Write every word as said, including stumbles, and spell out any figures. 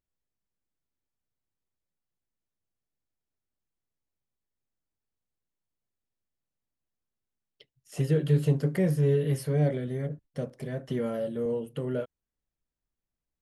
Sí, yo, yo siento que ese- eso de darle libertad creativa de los dobladores